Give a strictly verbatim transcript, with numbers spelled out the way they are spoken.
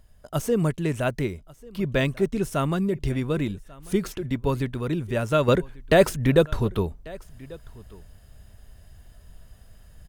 असे म्हटले जाते की बँकेतील सामान्य ठेवीवरील फिक्स्ड डिपॉझिटवरील व्याजावर टॅक्स डिडक्ट होतो.